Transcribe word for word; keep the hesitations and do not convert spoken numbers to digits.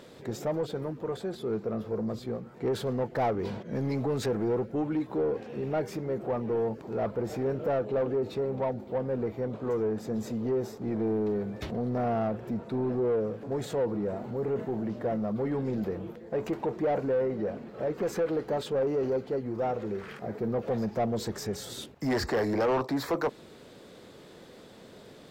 que estamos en un proceso de transformación, que eso no cabe en ningún servidor público, y máxime cuando la presidenta Claudia Sheinbaum pone el ejemplo de sencillez y de una actitud muy sobria, muy republicana, muy humilde. Hay que copiarle a ella, hay que hacerle caso a ella y hay que ayudarle a que no cometamos excesos. Y es que Aguilar Ortiz fue capaz